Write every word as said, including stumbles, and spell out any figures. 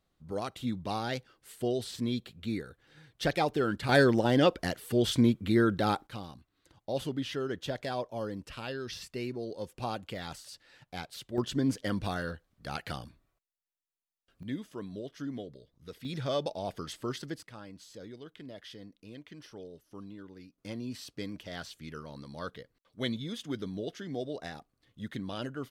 Brought to you by Full Sneak Gear. Check out their entire lineup at full sneak gear dot com. Also be sure to check out our entire stable of podcasts at sportsmans empire dot com. New from Moultrie Mobile, the Feed Hub offers first-of-its-kind cellular connection and control for nearly any spin cast feeder on the market. When used with the Moultrie Mobile app, you can monitor